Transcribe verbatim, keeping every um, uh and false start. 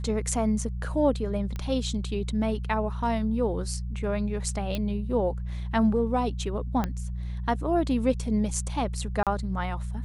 Doctor extends a cordial invitation to you to make our home yours during your stay in New York, and will write you at once. I've already written Miss Tebbs regarding my offer.